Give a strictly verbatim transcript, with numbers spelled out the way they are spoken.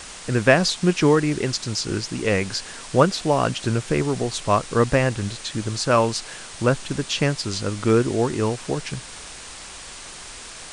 In the vast majority of instances, the eggs, once lodged in a favorable spot, are abandoned to themselves, left to the chances of good or ill fortune.